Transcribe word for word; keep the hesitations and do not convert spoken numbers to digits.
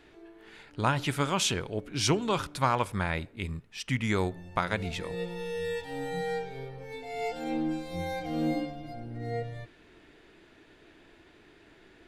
Laat je verrassen op zondag twaalf mei in Studio Paradiso.